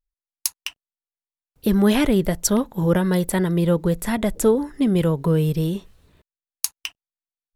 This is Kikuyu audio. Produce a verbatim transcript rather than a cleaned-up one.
ĩmwe harĩ ithatũ kũhũra maita na mĩrongo ĩtandatũ nĩ mĩrongo ĩrĩ.